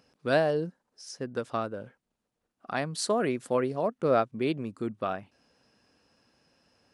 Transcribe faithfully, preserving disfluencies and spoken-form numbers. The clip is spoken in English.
Well, said the father, I am sorry, for he ought to have bade me goodbye.